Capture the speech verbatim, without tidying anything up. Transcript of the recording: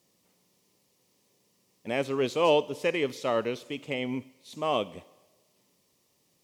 And as a result, the city of Sardis became smug.